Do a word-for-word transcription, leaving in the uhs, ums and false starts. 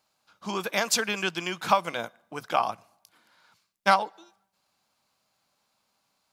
who have entered into the new covenant with God. Now,